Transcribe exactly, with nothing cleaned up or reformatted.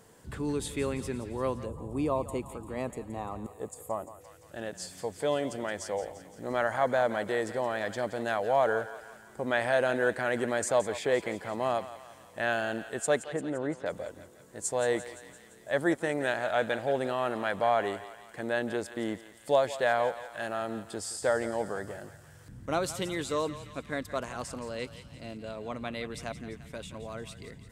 Coolest feelings in the world that we all take for granted now. It's fun, and it's fulfilling to my soul. No matter how bad my day is going, I jump in that water, put my head under, kind of give myself a shake and come up, and it's like hitting the reset button. It's like everything that I've been holding on in my body can then just be flushed out, and I'm just starting over again. When I was ten years old, my parents bought a house on a lake, and uh, one of my neighbors happened to be a professional water skier.